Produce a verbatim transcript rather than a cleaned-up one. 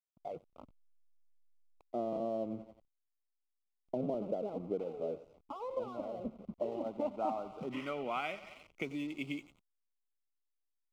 Um, Omar got some good advice. Omar! Omar Gonzalez. And you know why? Because he, he